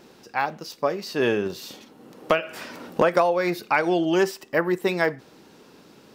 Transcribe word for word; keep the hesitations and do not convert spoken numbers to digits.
Let's add the spices. But like always, I will list everything I've